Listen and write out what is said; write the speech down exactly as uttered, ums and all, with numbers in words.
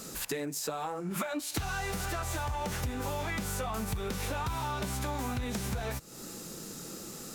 den Zahn. Wenn streift das auf den Horizont, wird klar, dass du nicht weg